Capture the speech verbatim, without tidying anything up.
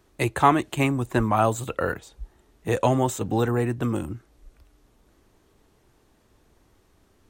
A comet came within miles of the Earth. It almost obliterated the Moon.